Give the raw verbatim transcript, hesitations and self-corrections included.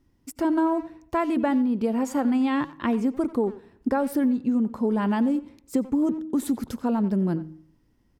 पाकिस्तानाव तालिबाननि देरहासारनाया आइजोफोरखौ गावसोरनि इयुनखौ लानानै जोबोद उसुखुथु खालामदोंमोन।